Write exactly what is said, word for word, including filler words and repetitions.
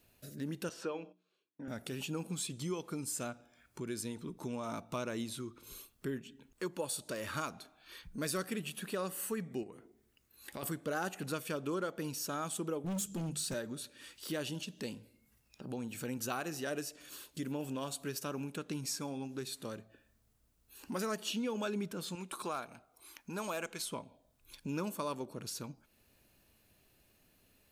limitação uh, que a gente não conseguiu alcançar, por exemplo, com a Paraíso Perdido. Eu posso estar errado, mas eu acredito que ela foi boa. Ela foi prática, desafiadora a pensar sobre alguns pontos cegos que a gente tem, tá bom? Em diferentes áreas e áreas que irmãos nossos prestaram muita atenção ao longo da história. Mas ela tinha uma limitação muito clara. Não era pessoal. Não falava ao coração.